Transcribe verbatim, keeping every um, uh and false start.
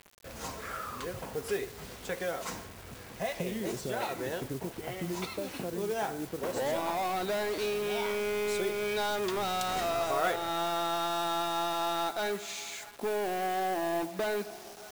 Yeah, let's see. Check it out. Hey, nice job, man. Look at that. Sweet. All right.